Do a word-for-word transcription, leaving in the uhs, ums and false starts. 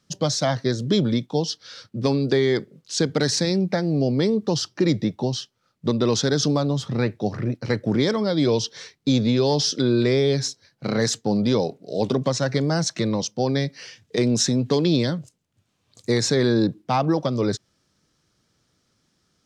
pasajes bíblicos donde se presentan momentos críticos donde los seres humanos recurrieron a Dios y Dios les respondió. Otro pasaje más que nos pone en sintonía es el Pablo cuando les